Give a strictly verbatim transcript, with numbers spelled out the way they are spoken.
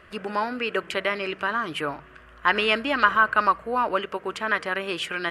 Jibu maombi, Dokta Daniel Palanjo ameiambia mahakama kuwa walipokutana tarehe ishirini